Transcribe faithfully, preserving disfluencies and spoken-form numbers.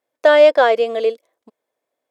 ത്തായ കാര്യങ്ങളിൽ